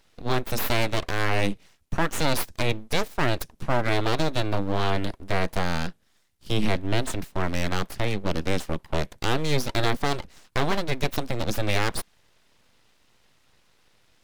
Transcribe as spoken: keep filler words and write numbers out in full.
want to say that I purchased a different program other than the one that uh, he had mentioned for me, and I'll tell you what it is real quick. I'm using, and I found I wanted to get something that was in the App Store.